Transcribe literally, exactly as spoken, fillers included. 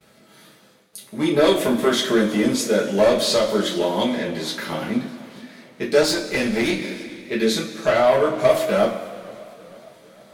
We know from First Corinthians that love suffers long and is kind. It doesn't envy. It isn't proud or puffed up.